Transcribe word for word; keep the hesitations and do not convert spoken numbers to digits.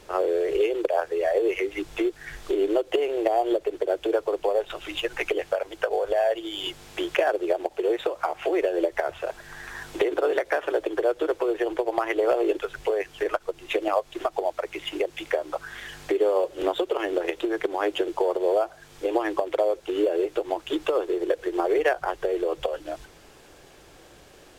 eh, hembras de Aedes aegypti eh, no tengan la temperatura corporal suficiente que les permita volar y picar, digamos, pero eso afuera de la casa. Dentro de la casa la temperatura puede ser un poco más elevada y entonces pueden ser las condiciones óptimas como para que sigan picando. Pero nosotros en los estudios que hemos hecho en Córdoba hemos encontrado actividad de estos mosquitos desde la primavera hasta el otoño.